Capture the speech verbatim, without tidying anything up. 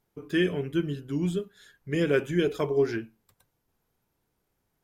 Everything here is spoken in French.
adoptée en deux mille douze, mais elle a dû être abrogée.